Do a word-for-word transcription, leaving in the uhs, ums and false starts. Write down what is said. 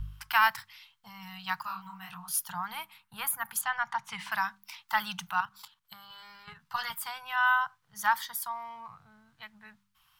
kadr jako numeru strony jest napisana ta cyfra, ta liczba. Polecenia zawsze są jakby